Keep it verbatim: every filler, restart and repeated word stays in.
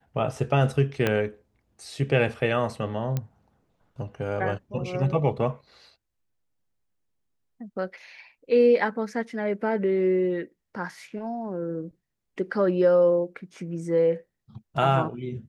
Ouais, c'est pas un truc euh, super effrayant en ce moment. Donc, euh, ouais, je suis D'accord. content pour toi. D'accord. Et à part ça, tu n'avais pas de passion, euh, de carrière que tu visais Ah avant. oui.